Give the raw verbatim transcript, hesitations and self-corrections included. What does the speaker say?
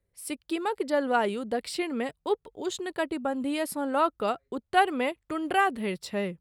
सिक्किमक जलवायु दक्षिणमे उप उष्णकटिबन्धीय सँ लऽ कऽ उत्तरमे टुंड्रा धरि छै।